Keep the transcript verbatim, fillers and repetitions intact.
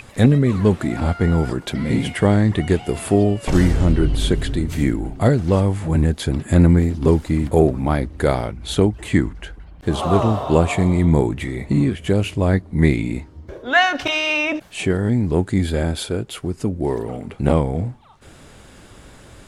Enemy Loki hopping over to me. He's trying to get the full three hundred sixty view. I love when it's an enemy Loki. Oh my god, so cute. His little blushing emoji. He is just like me. Loki! Sharing Loki's assets with the world. No.